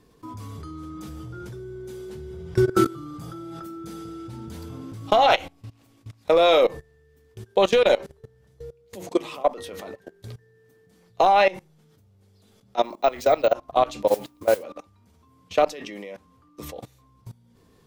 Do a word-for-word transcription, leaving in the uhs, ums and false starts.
Hi. Hello. Buongiorno. Good habits of available. I am Alexander Archibald Merriweather, Chante Junior the fourth.